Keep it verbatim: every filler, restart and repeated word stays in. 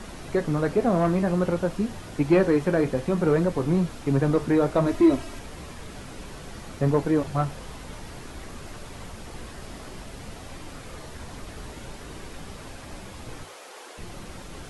¿Qué? ¿Que no la quiero, mamá? Mira, no me trata así. Si quiere revisar la habitación, pero venga por mí, que me está dando frío acá metido. Tengo frío, mamá.